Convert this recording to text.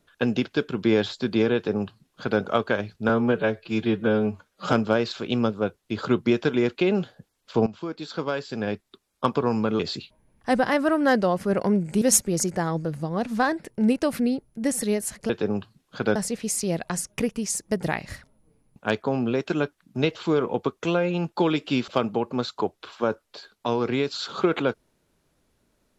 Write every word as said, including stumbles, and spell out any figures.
in diepte probeer studeer het en gedink, okay, nou moet ek hierdie ding gaan wys vir iemand wat die groep beter leer ken, vir hom foto's gewys en hy het amper onmiddellik. Hy beywer hom nou daarvoor om die spesie te help bewaar, want niet of nie, dis reeds geklassifiseer as krities bedreig. Hy kom letterlik net voor op 'n klein kolletjie van botmuskop wat alreeds grootlik